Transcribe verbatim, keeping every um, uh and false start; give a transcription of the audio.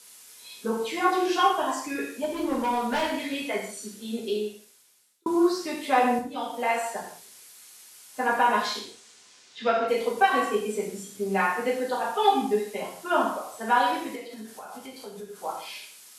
Donc tu es indulgent parce qu'il y a des moments, malgré ta discipline et tout ce que tu as mis en place, ça ne va pas marcher. Tu ne vas peut-être pas respecter cette discipline-là, peut-être que tu n'auras pas envie de le faire, peu importe, ça va arriver peut-être une fois, peut-être deux fois.